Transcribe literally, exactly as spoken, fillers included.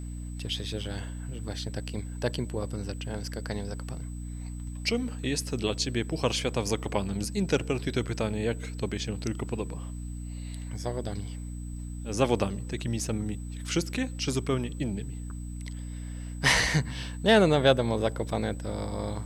Cieszę się, że, że właśnie takim, takim pułapem zacząłem skakanie w Zakopanem. Czym jest dla Ciebie Puchar Świata w Zakopanem? Zinterpretuj to pytanie, jak Tobie się tylko podoba. Zawodami. Zawodami, takimi samymi jak wszystkie, czy zupełnie innymi? Nie, no, no wiadomo, Zakopane to